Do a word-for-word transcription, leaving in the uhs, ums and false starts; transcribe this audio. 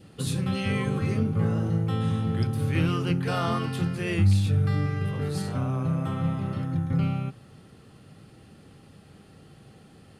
Who knew him well could feel the contradiction of his heart.